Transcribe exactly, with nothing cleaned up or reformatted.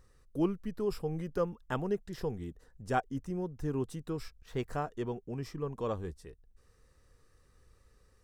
কল্পিত সঙ্গীতম এমন একটি সঙ্গীত, যা ইতিমধ্যে রচিত, শেখা এবং অনুশীলন করা হয়েছে।